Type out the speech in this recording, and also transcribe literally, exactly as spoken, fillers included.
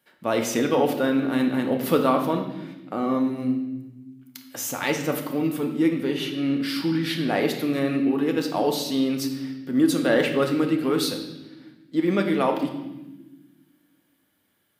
war ich selber oft ein, ein, ein Opfer davon. Ähm, sei es jetzt aufgrund von irgendwelchen schulischen Leistungen oder ihres Aussehens. Bei mir zum Beispiel war es immer die Größe. Ich habe immer geglaubt, ich